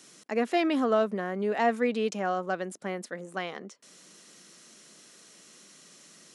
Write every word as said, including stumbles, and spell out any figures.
Agafé Mihalovna knew every detail of Levin's plans for his land.